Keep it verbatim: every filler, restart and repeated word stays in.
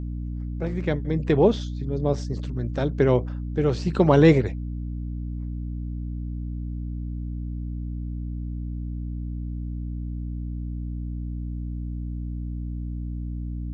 prácticamente voz, si no es más instrumental, pero, pero sí como alegre.